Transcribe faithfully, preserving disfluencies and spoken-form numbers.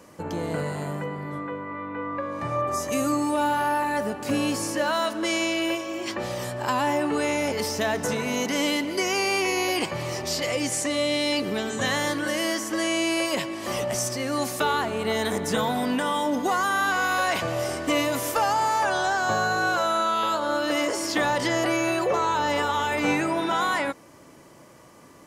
again. 'Cause you are the piece of me I wish I didn't need. Chasing relentlessly, I still fight and I don't know why. If our love is tragedy,